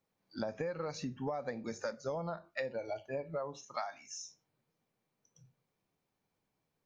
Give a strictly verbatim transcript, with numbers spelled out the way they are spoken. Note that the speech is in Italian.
La terra situata in questa zona era la Terra Australis.